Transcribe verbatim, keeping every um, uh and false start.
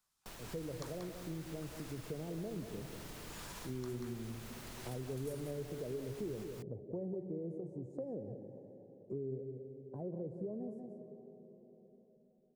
O sea, lo sacaron inconstitucionalmente y al gobierno ese que había elegido. Después de que eso sucede, eh, hay regiones